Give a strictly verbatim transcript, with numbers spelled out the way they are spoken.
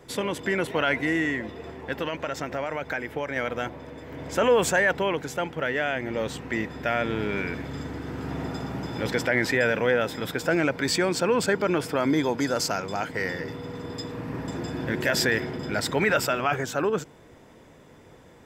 Son los pinos por aquí. Estos van para Santa Bárbara, California, ¿verdad? Saludos ahí a todos los que están por allá en el hospital. Los que están en silla de ruedas, los que están en la prisión. Saludos ahí para nuestro amigo Vida Salvaje, el que hace las comidas salvajes. Saludos.